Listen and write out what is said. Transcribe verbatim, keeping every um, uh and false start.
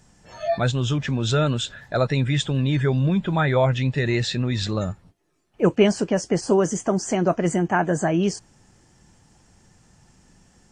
Mas nos últimos anos, ela tem visto um nível muito maior de interesse no Islã. Eu penso que as pessoas estão sendo apresentadas a isso